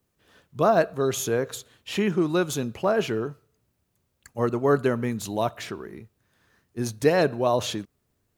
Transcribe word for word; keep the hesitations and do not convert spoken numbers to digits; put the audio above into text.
But, verse six, she who lives in pleasure, or the word there means luxury, is dead while she